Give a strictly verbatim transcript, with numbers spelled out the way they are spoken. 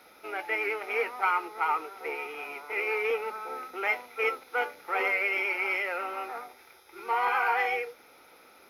The day his arm comes fading, let's hit the trail. My